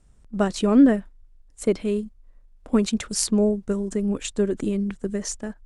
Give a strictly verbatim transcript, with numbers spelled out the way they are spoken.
"But yonder," said he, pointing to a small building which stood at the end of the vista.